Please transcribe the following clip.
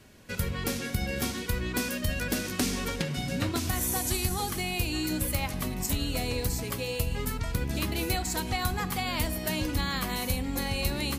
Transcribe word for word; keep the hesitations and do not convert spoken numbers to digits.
Numa festa de rodeio, certo dia eu cheguei, quebrei meu chapéu na testa e na arena eu entrei.